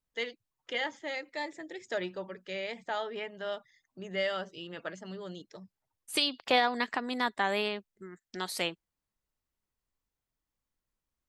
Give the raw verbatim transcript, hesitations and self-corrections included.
¿Te queda cerca del centro histórico? Porque he estado viendo videos y me parece muy bonito. Sí, queda una caminata de, mm, no sé,